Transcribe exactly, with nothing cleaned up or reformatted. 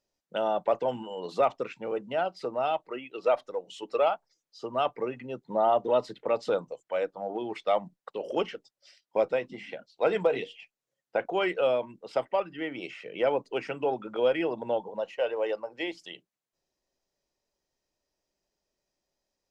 потом с завтрашнего дня цена, завтра с утра цена прыгнет на двадцать процентов. Поэтому вы уж там, кто хочет, хватайте сейчас. Владимир Борисович, такой э, совпали две вещи. Я вот очень долго говорил и много в начале военных действий.